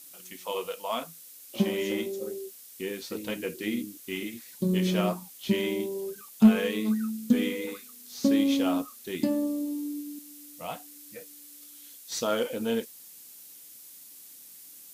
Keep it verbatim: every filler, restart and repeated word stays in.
if you follow that line, G, yeah, so take that D, E, F sharp, G, A, B, C sharp, D, right? Yep. So, and then if